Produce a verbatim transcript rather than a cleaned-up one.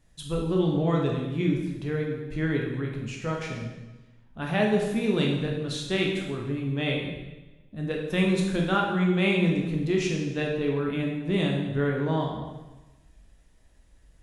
was but little more than a youth during the period of Reconstruction, I had the feeling that mistakes were being made, and that things could not remain in the condition that they were in then very long.